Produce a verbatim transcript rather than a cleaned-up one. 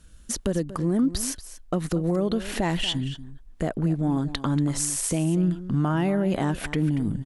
but a glimpse of the world of fashion that we want on this same miry afternoon.